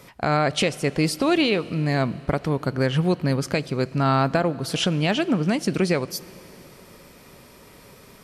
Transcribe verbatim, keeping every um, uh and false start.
части этой истории, про то, когда животное выскакивает на дорогу совершенно неожиданно. Вы знаете, друзья, вот